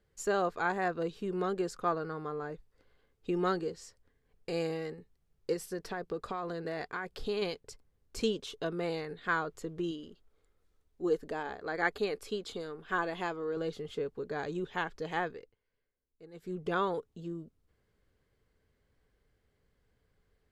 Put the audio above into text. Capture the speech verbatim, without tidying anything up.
self, I have a humongous calling on my life. Humongous. And it's the type of calling that I can't teach a man how to be with God. Like, I can't teach him how to have a relationship with God. You have to have it. And if you don't, you